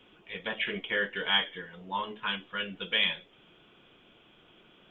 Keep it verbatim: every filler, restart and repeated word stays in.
a veteran character actor and longtime friend of the band.